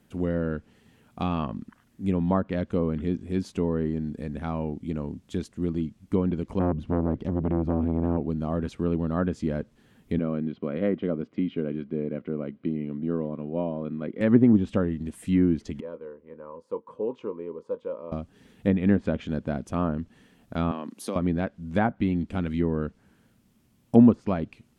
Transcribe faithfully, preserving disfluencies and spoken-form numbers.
where, um, you know, Mark Ecko and his, his story and, and how, you know, just really going to the clubs where like everybody was all hanging out when the artists really weren't artists yet, you know, and just like, hey, check out this T-shirt I just did after like being a mural on a wall, and like everything was just starting to fuse together, you know. So culturally, it was such a uh, an intersection at that time. Um, so I mean that that being kind of your almost like